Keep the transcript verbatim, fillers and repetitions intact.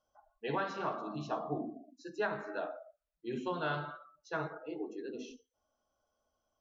没关系哦，主题小库是这样子的，比如说呢，像哎，我觉得这个